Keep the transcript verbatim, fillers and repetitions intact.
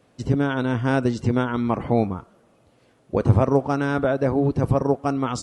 اجتماعنا هذا اجتماعا مرحوما، وتفرقنا بعده تفرقا معصوما.